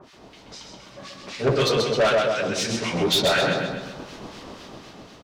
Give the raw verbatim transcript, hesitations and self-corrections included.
Let us also try and listen from both sides.